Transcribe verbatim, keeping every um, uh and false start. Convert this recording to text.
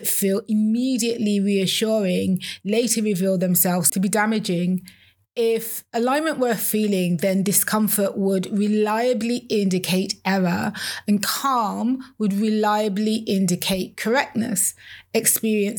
feel immediately reassuring, later reveal themselves to be damaging. If alignment were a feeling, then discomfort would reliably indicate error, and calm would reliably indicate correctness. Experience